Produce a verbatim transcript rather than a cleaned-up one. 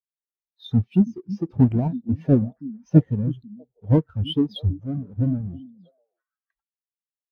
Son fils s'étrangla et faillit, sacrilège, recracher son vol romanesque.